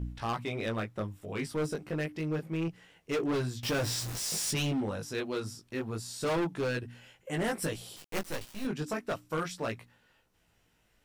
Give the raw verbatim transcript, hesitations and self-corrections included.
talking and like the voice wasn't connecting with me. It was just seamless. It was it was so good, and that's a it's a huge. It's like the first like